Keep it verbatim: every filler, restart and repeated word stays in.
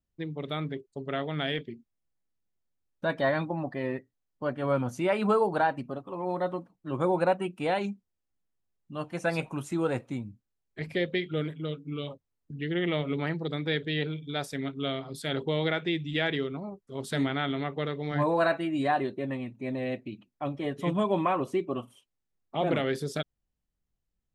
importante, comparado con la Epic. O sea, que hagan como que, porque bueno, sí hay juegos gratis, pero es que los juegos gratis, los juegos gratis que hay no es que sean exclusivos de Steam. Es que Epic, lo, lo, lo- yo creo que lo, lo más importante de Epic es la semana, o sea, el juego gratis diario, ¿no? O Sí, semanal, no me acuerdo cómo un es. juego gratis diario tienen, tiene Epic. Aunque son Y- juegos malos, sí, pero ah, pero a bueno, veces sale.